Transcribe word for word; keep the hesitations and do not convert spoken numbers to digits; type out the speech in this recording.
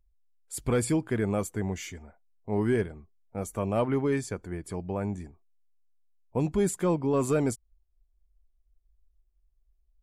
— спросил коренастый мужчина. «Уверен», — останавливаясь, ответил блондин. Он поискал глазами